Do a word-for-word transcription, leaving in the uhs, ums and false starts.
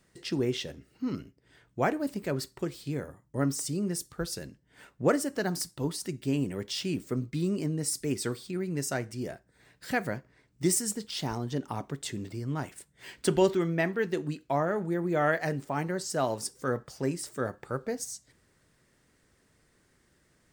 situation. Hmm, why do I think I was put here, or I'm seeing this person? What is it that I'm supposed to gain or achieve from being in this space or hearing this idea? Chevra, this is the challenge and opportunity in life. To both remember that we are where we are and find ourselves for a place, for a purpose,